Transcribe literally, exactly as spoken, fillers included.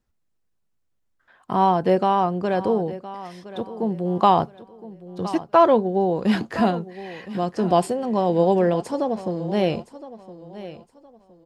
아, 내가 안 그래도 조금 뭔가 좀 색다르고 약간 막 좀 맛있는 거 먹어보려고 찾아봤었는데